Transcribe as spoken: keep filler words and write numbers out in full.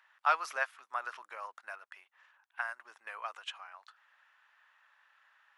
I was left with my little girl Penelope, and with no other child.